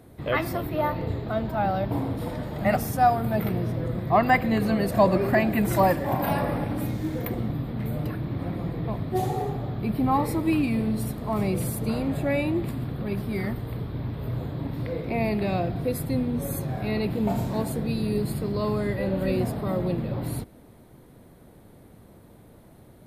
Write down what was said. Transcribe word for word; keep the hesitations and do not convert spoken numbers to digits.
I'm Sophia. I'm Tyler. And this is our mechanism. Our mechanism is called the crank and slider. It can also be used on a steam train right here, and uh, pistons, and it can also be used to lower and raise car windows.